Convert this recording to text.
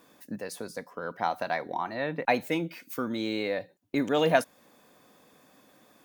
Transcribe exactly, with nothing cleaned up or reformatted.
this was the career path that I wanted. I think for me, it really has